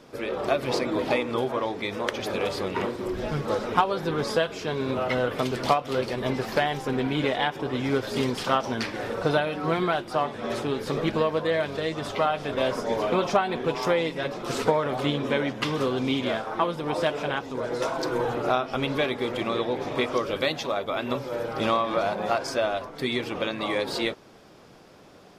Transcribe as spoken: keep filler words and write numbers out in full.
Every, every single time, the overall game, not just the wrestling. How was the reception uh, from the public and, and the fans and the media after the U F C in Scotland? Because I remember I talked to some people over there and they described it as they were trying to portray that the sport of being very brutal, the media. How was the reception afterwards? Uh, I mean, very good. You know, the local papers, eventually I got in them. You know, uh, that's uh, two years I've been in the U F C.